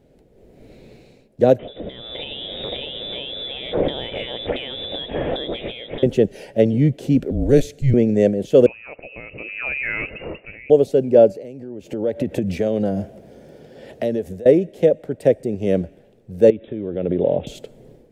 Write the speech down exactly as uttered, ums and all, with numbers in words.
God attention, and you keep rescuing them. And so that all of a sudden God's anger was directed to Jonah. And if they kept protecting him, they too are going to be lost.